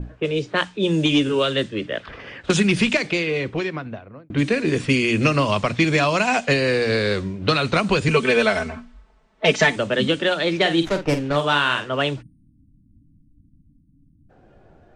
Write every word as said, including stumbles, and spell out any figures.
accionista individual de Twitter. Eso significa que puede mandar, ¿no?, en Twitter y decir, no, no, a partir de ahora eh, Donald Trump puede decir lo que le dé la gana. Exacto, pero yo creo, él ya ha dicho que no va, no va a